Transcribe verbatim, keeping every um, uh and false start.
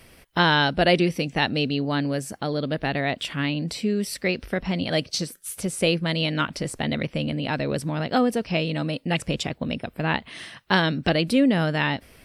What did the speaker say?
Uh, but I do think that maybe one was a little bit better at trying to scrape for penny, like just to save money and not to spend everything. And the other was more like, oh, it's okay. You know, ma- next paycheck will make up for that. Um, but I do know that